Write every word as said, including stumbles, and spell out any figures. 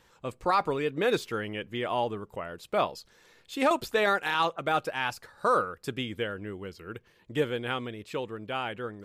of properly administering it via all the required spells. She hopes they aren't out about to ask her to be their new wizard, given how many children die during the